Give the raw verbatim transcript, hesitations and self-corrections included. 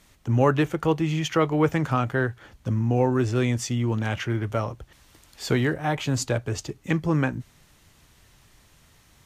The more difficulties you struggle with and conquer, the more resiliency you will naturally develop. So your action step is to implement